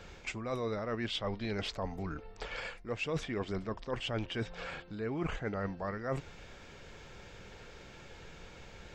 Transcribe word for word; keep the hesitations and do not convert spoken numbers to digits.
su lado de Arabia Saudí en Estambul. Los socios del doctor Sánchez le urgen a embargar